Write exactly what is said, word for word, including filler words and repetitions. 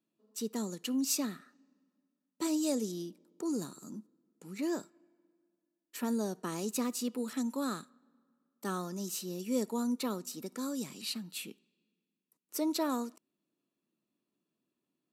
既到了中夏，半夜里不冷不热，穿了白夹基布汉褂，到那些月光照极的高崖上去，遵照